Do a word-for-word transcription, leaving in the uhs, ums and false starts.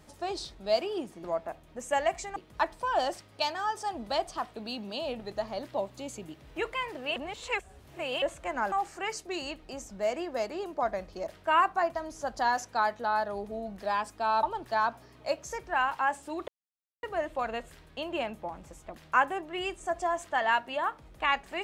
fish very easily in water. The selection of, at first, canals and beds have to be made with the help of J C B. You can read shift this canal. Now, fresh feed is very very important here. Carp items such as katla, rohu, grass carp, common carp, et cetera are suitable for this Indian pond system. Other breeds such as tilapia, catfish,